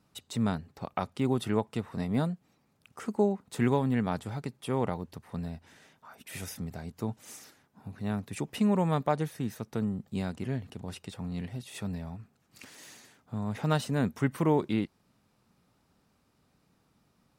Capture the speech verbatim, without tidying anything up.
싶지만 더 아끼고 즐겁게 보내면 크고 즐거운 일 마주 하겠죠 라고 또 보내주셨습니다. 이 또 그냥 또 쇼핑으로만 빠질 수 있었던 이야기를 이렇게 멋있게 정리를 해주셨네요. 어, 현아 씨는 불프로 이